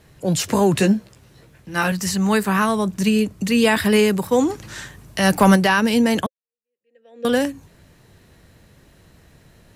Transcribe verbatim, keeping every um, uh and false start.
ontsproten? Nou, dat is een mooi verhaal, want drie, drie jaar geleden begon. Er uh, kwam een dame in mijn binnenwandelen.